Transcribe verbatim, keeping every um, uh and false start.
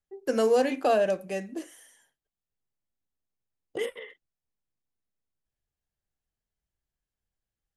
تنوري القاهرة بجد.